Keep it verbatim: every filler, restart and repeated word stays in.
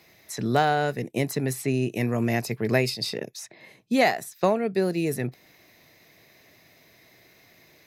to love and intimacy in romantic relationships. Yes, vulnerability is important.